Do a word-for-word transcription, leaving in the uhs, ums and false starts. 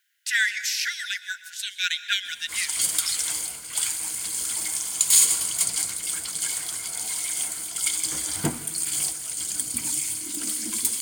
Terry, you surely work for somebody dumber than you.